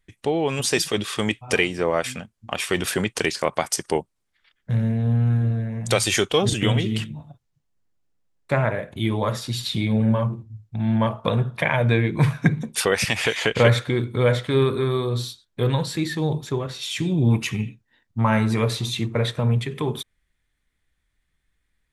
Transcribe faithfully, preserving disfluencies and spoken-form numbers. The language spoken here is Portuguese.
Pô, não sei se foi do filme três, eu acho, né? Acho que foi do filme três que ela participou. Tu Hum, assistiu todos, John Wick? entendi. Cara, eu assisti uma, uma pancada, viu? Foi. Eu acho que, eu acho que eu, eu, eu não sei se eu, se eu assisti o último, mas eu assisti praticamente todos.